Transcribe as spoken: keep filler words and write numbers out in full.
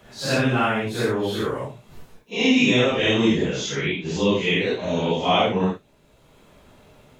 seven nine zero zero. Indiana Family Dentistry is located at one oh five North